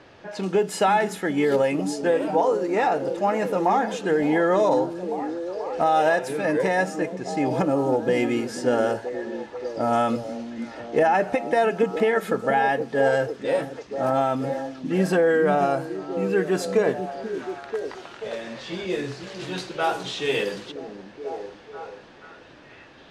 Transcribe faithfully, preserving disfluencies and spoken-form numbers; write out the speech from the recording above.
Some good size for yearlings. They're, well, yeah, the twentieth of March, they're a year old. Uh, that's fantastic to see one of the little babies. Uh, um, yeah, I picked out a good pair for Brad. Uh, um, these are uh, these are just good. And she is just about to shed.